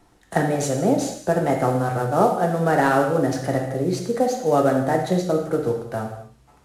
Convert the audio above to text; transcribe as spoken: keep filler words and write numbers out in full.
A més a més, permet al narrador enumerar algunes característiques o avantatges del producte.